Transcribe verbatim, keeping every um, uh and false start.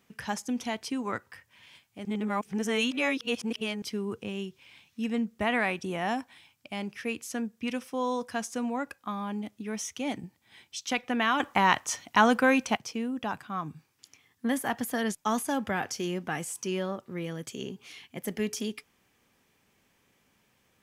custom tattoo work. And then from this idea, you get into a even better idea and create some beautiful custom work on your skin. You should check them out at allegory tattoo dot com. This episode is also brought to you by Steel Realty. It's a boutique